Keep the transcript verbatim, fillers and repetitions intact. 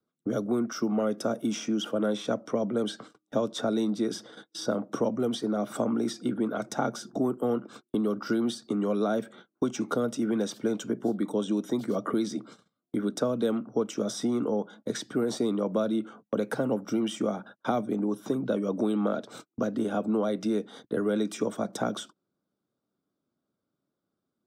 We are going through marital issues, financial problems, health challenges, some problems in our families, even attacks going on in your dreams, in your life, which you can't even explain to people because you will think you are crazy. If you tell them what you are seeing or experiencing in your body or the kind of dreams you are having, they will think that you are going mad, but they have no idea the reality of attacks